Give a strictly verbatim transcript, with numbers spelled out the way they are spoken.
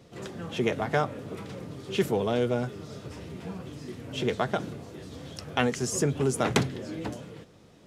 She'll get back up. She'll fall over. She'll get back up. And it's as simple as that.